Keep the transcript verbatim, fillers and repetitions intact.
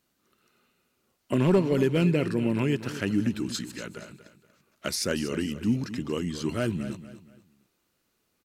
آنها را غالباً در رمان‌های تخیلی توصیف کردند. از سیاره‌ای دور که گاهی زحل می‌نمود.